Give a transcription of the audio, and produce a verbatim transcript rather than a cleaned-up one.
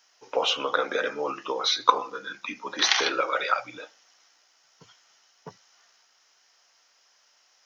possono cambiare molto a seconda del tipo di stella variabile.